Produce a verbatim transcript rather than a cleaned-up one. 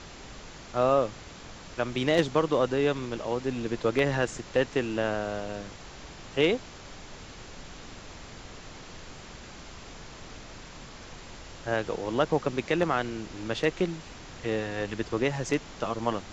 اه، كان بيناقش برضو قضية من القواضي اللي بتواجهها الستات ال ايه. آه والله هو كان بيتكلم عن المشاكل آه، اللي بتواجهها ست أرملة.